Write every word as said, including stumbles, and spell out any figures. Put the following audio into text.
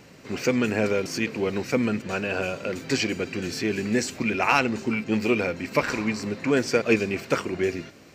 نثمن هذا الصيت ونثمن معناها التجربة التونسية للناس كل العالم الكل ينظر لها بفخر، ويلزم التوانسة أيضا يفتخروا بهذه